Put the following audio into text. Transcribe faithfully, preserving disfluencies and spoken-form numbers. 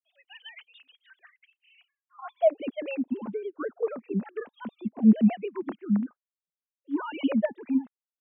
Ho semplicemente vedere qualcuno che mi abbracciasse quando gli avevo bisogno. L'ho realizzato che non